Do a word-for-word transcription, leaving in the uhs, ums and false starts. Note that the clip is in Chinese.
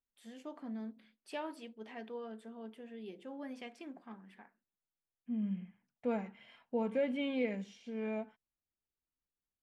只是说可能交集不太多了之后，就是也就问一下近况的事儿。嗯，对，我最近也是。